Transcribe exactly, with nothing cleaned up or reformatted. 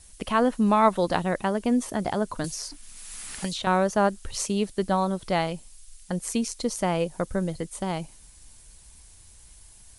The Caliph marvelled at her elegance and eloquence, and Shahrazad perceived the dawn of day, and ceased to say her permitted say.